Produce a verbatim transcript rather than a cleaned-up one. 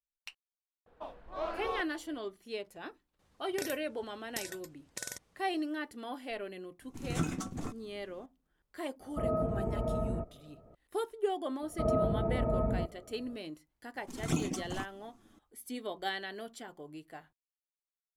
Kenya National Theatre oyudore e boma ma Nairobi. Ka in ng'at ma ohero neno tuke, nyiero, kae kore kuma nyaki yudri. Thoth jogo ma osetimo maber korka entertainment kaka Churchill Jalang'o, Steve Ogana nochako gi ka.